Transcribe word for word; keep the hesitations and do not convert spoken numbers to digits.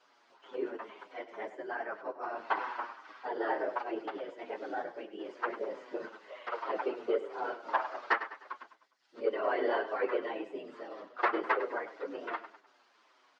It has a lot of uh, a lot of ideas. I have a lot of ideas for this. So I picked this up. You know, I love organizing, so this will work for me.